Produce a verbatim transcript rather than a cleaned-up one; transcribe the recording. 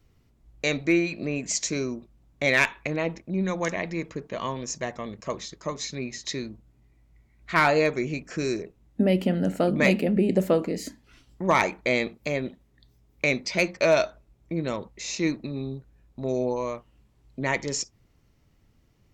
Embiid needs to, and I and I, you know what, I did put the onus back on the coach. The coach needs to, however he could, make him the fo- make, make Embiid the focus, right? And and and take up, you know, shooting more, not just